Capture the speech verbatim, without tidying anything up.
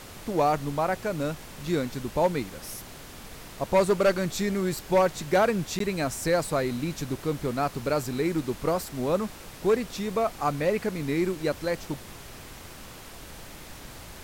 atuar no Maracanã diante do Palmeiras. Após o Bragantino e o Sport garantirem acesso à elite do Campeonato Brasileiro do próximo ano, Coritiba, América Mineiro e Atlético